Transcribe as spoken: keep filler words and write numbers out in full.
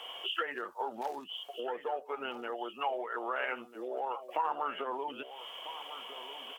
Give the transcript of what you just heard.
Strait of Hormuz was open and there was no Iran war. Farmers are losing.